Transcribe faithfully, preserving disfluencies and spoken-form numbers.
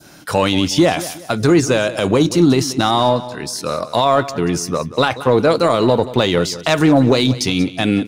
coin E T F. Uh, there is a, a waiting list now, there is uh, ARK, there is uh, BlackRock, there, there are a lot of players, everyone waiting, and